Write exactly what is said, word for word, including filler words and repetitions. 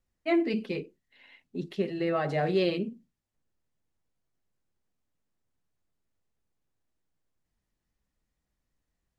y que, y que le vaya bien.